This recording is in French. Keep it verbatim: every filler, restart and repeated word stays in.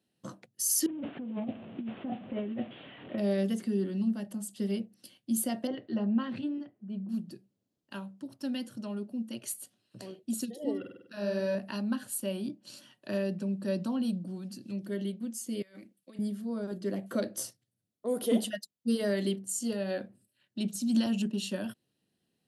Ce restaurant, il s'appelle, heu, peut-être que le nom va t'inspirer, il s'appelle La Marine des Goudes. Alors pour te mettre dans le contexte, il se trouve, OK. heu, à Marseille, heu, donc heu, dans les Goudes. Donc heu, les Goudes, c'est, heu, au niveau, heu, de la côte où OK. tu vas trouver, heu, les petits, heu, les petits villages de pêcheurs.